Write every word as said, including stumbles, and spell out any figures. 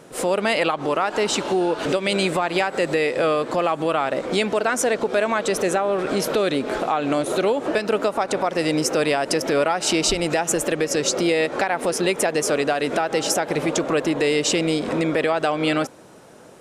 Forme elaborate și cu domenii variate de uh, colaborare. E important să recuperăm acest tezaur istoric al nostru, pentru că face parte din istoria acestui oraș și ieșenii de astăzi trebuie să știe care a fost lecția de solidaritate și sacrificiu plătit de ieșenii din perioada o mie nouă sute